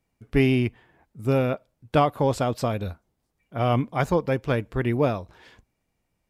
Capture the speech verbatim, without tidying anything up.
be the dark horse outsider. Um, I thought they played pretty well.